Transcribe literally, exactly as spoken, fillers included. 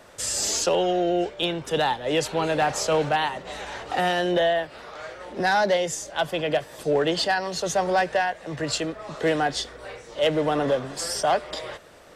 so into that. I just wanted that so bad. And uh, nowadays, I think I got forty channels or something like that, and pretty, pretty much every one of them suck.